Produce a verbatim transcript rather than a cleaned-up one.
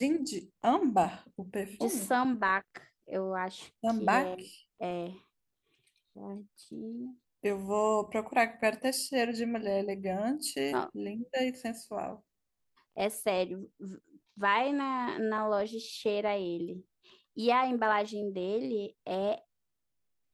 De âmbar, o De perfume? sambac, eu acho que Sambac? é. É. Jardim. Eu vou procurar, que eu quero ter cheiro de mulher elegante, Não, linda e sensual. é sério. v- Vai na, na loja e cheira ele. E a embalagem dele é